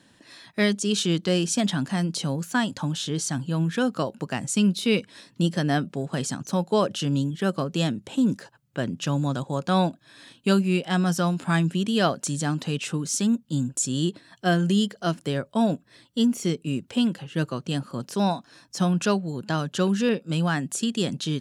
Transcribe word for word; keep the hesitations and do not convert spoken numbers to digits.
而即使对现场看球赛同时享用热狗不感兴趣，你可能不会想错过知名热狗店 Pink 本周末的活动。由于 Amazon Prime Video 即将推出新影集 A League of Their Own， 因此与 Pink 热狗店合作，从周五到周日每晚七点至